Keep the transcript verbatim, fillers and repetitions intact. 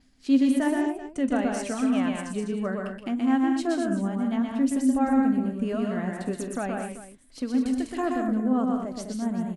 She decided to buy a strong axe to do the work, and having chosen one, and after some bargaining with the owner as to its price, she went to the cupboard in the wall to fetch the money.